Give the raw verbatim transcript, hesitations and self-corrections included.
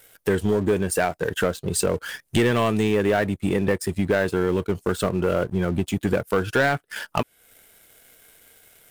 there's more goodness out there, trust me. So get in on the uh, the I D P index if you guys are looking for something to, you know, get you through that first draft. I'm